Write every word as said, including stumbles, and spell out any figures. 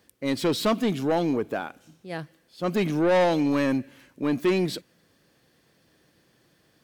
And so something's wrong with that. Yeah. Something's wrong when when things